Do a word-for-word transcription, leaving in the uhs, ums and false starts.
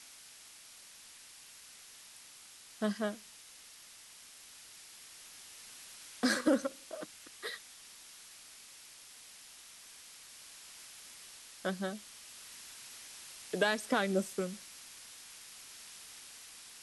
Hı hı. Hı hı. Ders kaynasın.